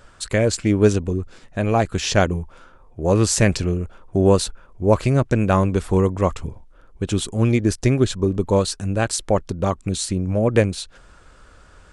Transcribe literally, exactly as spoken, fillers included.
scarcely visible and like a shadow, was a sentinel who was walking up and down before a grotto, which was only distinguishable because in that spot the darkness seemed more dense